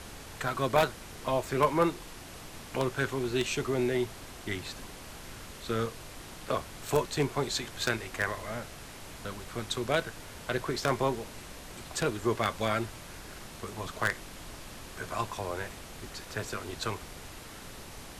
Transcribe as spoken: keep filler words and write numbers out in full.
Can't go bad off the allotment. All I paid for was the sugar and the yeast. So, oh, fourteen point six percent it came out right, so which wasn't too bad. I had a quick sample. You can tell it was rhubarb wine, but it was quite a bit of alcohol in it. You taste it on your tongue.